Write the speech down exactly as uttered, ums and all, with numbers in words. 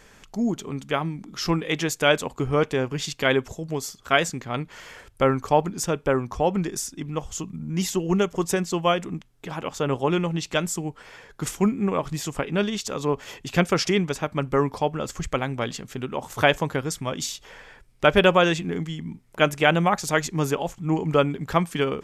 gut. Und wir haben schon A J Styles auch gehört, der richtig geile Promos reißen kann. Baron Corbin ist halt Baron Corbin, der ist eben noch so nicht so hundert Prozent so weit und hat auch seine Rolle noch nicht ganz so gefunden und auch nicht so verinnerlicht. Also ich kann verstehen, weshalb man Baron Corbin als furchtbar langweilig empfindet und auch frei von Charisma. Ich bleib ja dabei, dass ich ihn irgendwie ganz gerne mag. Das sage ich immer sehr oft, nur um dann im Kampf wieder